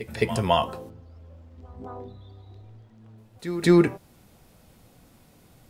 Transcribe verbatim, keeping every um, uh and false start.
picked him up. Dude. Dude.